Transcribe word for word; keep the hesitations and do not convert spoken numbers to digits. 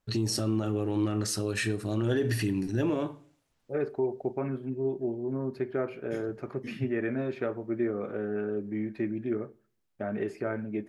insanlar var, onlarla savaşıyor falan. Öyle bir filmdi değil mi o? Evet, ko kopan uzunluğu, uzunluğu tekrar e, takıp yerine şey yapabiliyor, e, büyütebiliyor. Yani eski halini